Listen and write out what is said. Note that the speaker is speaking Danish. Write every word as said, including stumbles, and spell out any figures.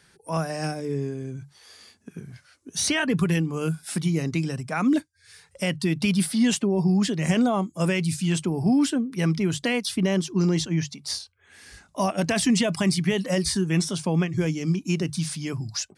og er, øh, øh, ser det på den måde, fordi jeg er en del af det gamle, at øh, det er de fire store huse, det handler om. Og hvad er de fire store huse? Jamen, det er jo stats, finans, udenrigs og justits. Og, og der synes jeg principielt altid, at Venstres formand hører hjemme i et af de fire huse.